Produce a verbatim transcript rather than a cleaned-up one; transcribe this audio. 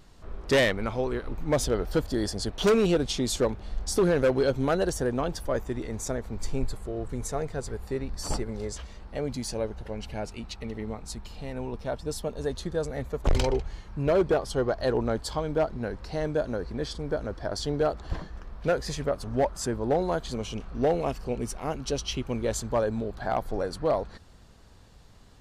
Damn, in the whole area, must have over fifty of these things, so plenty here to choose from. Still here in Vale. We open Monday to Saturday, nine to five thirty, and Sunday from ten to four. We've been selling cars for thirty-seven years, and we do sell over a couple hundred cars each and every month, so you can all look out to. This one is a two thousand fifteen model, no belt sorry about at all, no timing belt, no cam belt, no conditioning belt, no power steering belt, no accessory belts whatsoever. Long life transmission, long life coolant. These aren't just cheap on gas, and by the way, more powerful as well.